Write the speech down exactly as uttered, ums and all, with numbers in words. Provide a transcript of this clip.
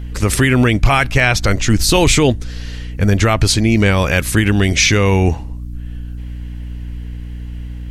the Freedom Ring podcast on Truth Social, and then drop us an email at freedom ring show